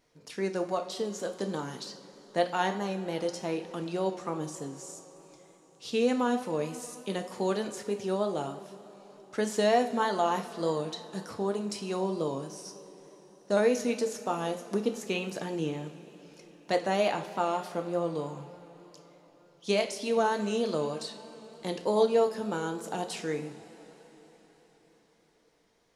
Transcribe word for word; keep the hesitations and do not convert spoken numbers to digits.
through the watches of the night, that I may meditate on your promises. Hear my voice in accordance with your love. Preserve my life, Lord, according to your laws. Those who despise wicked schemes are near, but they are far from your law. Yet you are near, Lord, and all your commands are true.